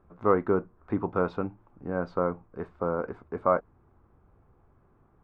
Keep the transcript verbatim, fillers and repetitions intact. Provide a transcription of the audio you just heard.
a very good people person. Yeah, so if uh, if if I